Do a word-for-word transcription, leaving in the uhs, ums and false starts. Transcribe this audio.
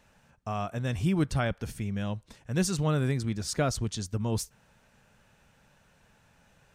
Uh, and then he would tie up the female. And this is one of the things we discuss, which is the most